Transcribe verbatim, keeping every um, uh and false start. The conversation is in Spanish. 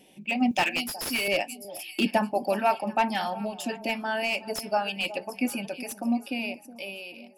implementar bien sus ideas. Y tampoco lo ha acompañado mucho el tema de, de su gabinete, porque siento que es como que eh,